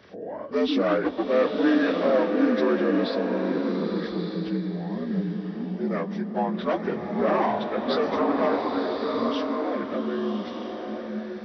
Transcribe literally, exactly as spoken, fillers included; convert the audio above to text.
That's right. But we, uh, we enjoy doing this song, and we wish we'd continue on and, you know, keep on trucking. Wow. Episode twenty-five. That's right. I mean,